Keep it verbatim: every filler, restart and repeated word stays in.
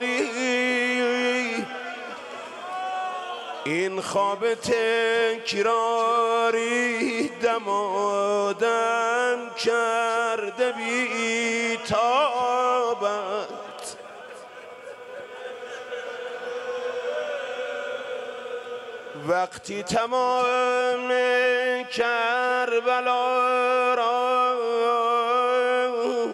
این خواب تکراری دمادم کرده بی تابت، وقتی تمام کربلا را